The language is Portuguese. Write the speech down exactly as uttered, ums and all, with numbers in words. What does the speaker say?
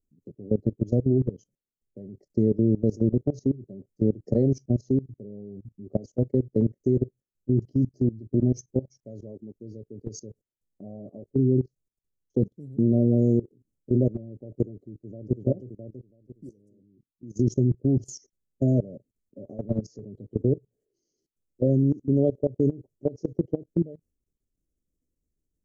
Tem que ter cuidado de luvas, tem que ter vaselina consigo, tem que ter cremes consigo, para um caso qualquer, tem que ter um kit de primeiros socorros, caso alguma coisa aconteça ao, ao cliente. Portanto, uhum. não é, primeiro, não é qualquer um que vai levar, vai levar. Existem cursos para alguém ser um tatuador, um, e não é qualquer um que pode ser tatuado também.